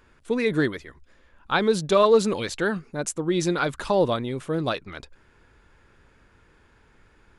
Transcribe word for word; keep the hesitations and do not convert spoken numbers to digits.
Fully agree with you. I'm as dull as an oyster. That's the reason I've called on you for enlightenment.